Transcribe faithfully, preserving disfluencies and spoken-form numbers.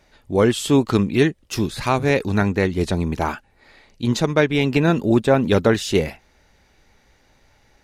월수금일 주 사 회 운항될 예정입니다. 인천발 비행기는 오전 여덟 시에,